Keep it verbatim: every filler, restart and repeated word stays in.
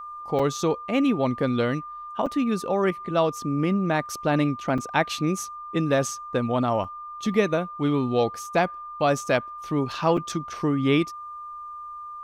course so anyone can learn how to use Oracle Cloud's min-max planning transactions in less than one hour. Together, we will walk step by step through how to create